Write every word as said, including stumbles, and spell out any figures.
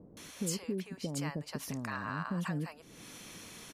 제 비우시지 않으셨을까 상상이